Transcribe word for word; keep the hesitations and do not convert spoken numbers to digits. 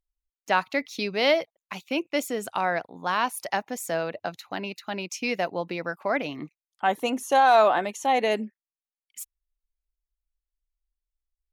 Doctor Cubit, I think this is our last episode of twenty twenty-two that we'll be recording. I think so. I'm excited.